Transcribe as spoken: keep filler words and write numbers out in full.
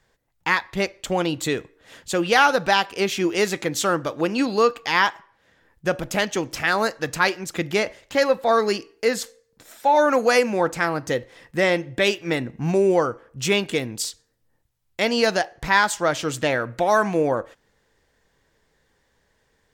at pick twenty-two. So yeah, the back issue is a concern, but when you look at the potential talent the Titans could get, Caleb Farley is far and away more talented than Bateman, Moore, Jenkins, any of the pass rushers there, Barmore.